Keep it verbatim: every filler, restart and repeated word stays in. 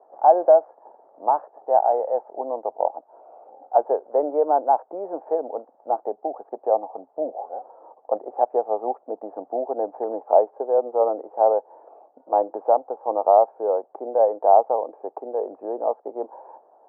All das macht der I S ununterbrochen. Also wenn jemand nach diesem Film und nach dem Buch, es gibt ja auch noch ein Buch, ja. Und ich habe ja versucht, mit diesem Buch und dem Film nicht reich zu werden, sondern ich habe mein gesamtes Honorar für Kinder in Gaza und für Kinder in Syrien ausgegeben.